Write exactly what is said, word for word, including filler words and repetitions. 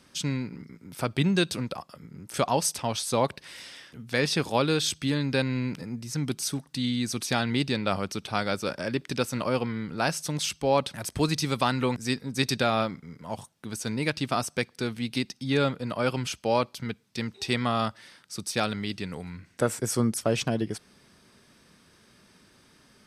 verbindet und für Austausch sorgt. Welche Rolle spielen denn in diesem Bezug die sozialen Medien da heutzutage? Also erlebt ihr das in eurem Leistungssport als positive Wandlung? Se- seht ihr da auch gewisse negative Aspekte? Wie geht ihr in eurem Sport mit dem Thema soziale Medien um? Das ist so ein zweischneidiges